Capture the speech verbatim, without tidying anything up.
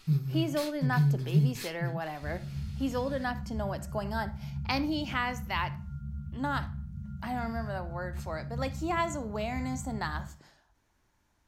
He's old enough to babysit or whatever. He's old enough to know what's going on. And he has that, not, I don't remember the word for it, but like he has awareness enough